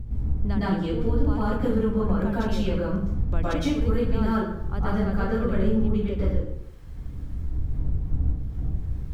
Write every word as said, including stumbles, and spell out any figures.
நான் எப்போதும் பார்க்க விரும்பும் அருங்காட்சியகம் பட்ஜெட் குறைவினால் அதன் கதவுகளை மூடிவிட்டது.